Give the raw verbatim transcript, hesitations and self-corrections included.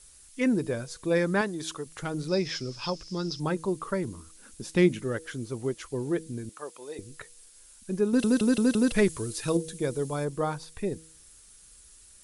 In the desk lay a manuscript translation of Hauptmann's Michael Kramer, the stage directions of which were written in purple ink, and a little, little, little, little papers held together by a brass pin.